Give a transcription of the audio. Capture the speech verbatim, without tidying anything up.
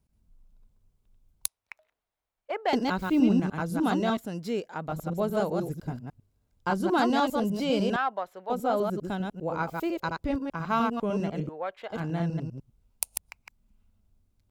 Eben afi mu na Azuma Nelson J abasobɔza ozikana. Azuma Nelson J na abasobɔza ozikana wa afi apem aha kron na eduwatwe anan.